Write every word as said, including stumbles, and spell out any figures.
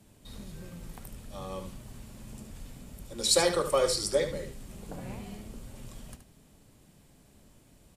Um, and the sacrifices they made.